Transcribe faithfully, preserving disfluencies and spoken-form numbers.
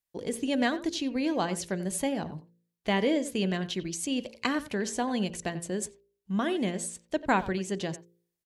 is the amount that you realize from the sale. That is the amount you receive after selling expenses minus the property's adjusted